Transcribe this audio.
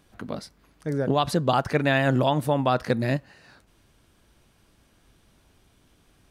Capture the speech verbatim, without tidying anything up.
के पास exactly. वो आपसे बात करने आए हैं, लॉन्ग फॉर्म बात करने आए हैं.